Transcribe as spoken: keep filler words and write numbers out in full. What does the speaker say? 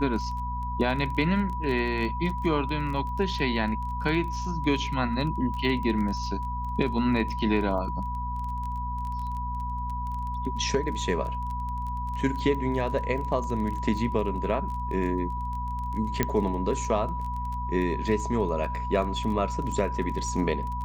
başlarız. Yani benim e, ilk gördüğüm nokta şey yani kayıtsız göçmenlerin ülkeye girmesi ve bunun etkileri abi. Şimdi şöyle bir şey var. Türkiye dünyada en fazla mülteci barındıran e, ülke konumunda şu an e, resmi olarak. Yanlışım varsa düzeltebilirsin beni.